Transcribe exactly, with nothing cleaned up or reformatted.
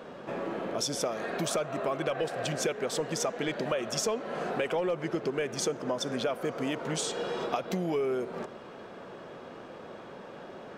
Parce que ça, tout ça dépendait d'abord d'une seule personne qui s'appelait Thomas Edison. Mais quand on a vu que Thomas Edison commençait déjà à faire payer plus à tout... Euh,